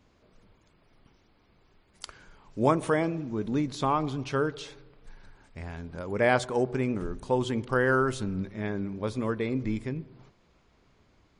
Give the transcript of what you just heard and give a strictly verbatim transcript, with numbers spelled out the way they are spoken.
One friend would lead songs in church and uh, would ask opening or closing prayers and, and was an ordained deacon.